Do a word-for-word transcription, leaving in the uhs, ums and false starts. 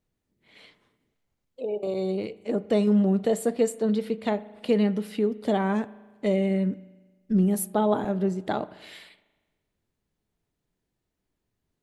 É, eu tenho muito essa questão de ficar querendo filtrar, é, minhas palavras e tal.